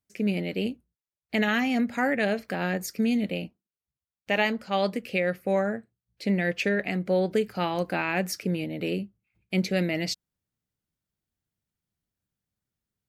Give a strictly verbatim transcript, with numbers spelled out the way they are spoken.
community, and I am part of God's community, that I'm called to care for, to nurture, and boldly call God's community into a ministry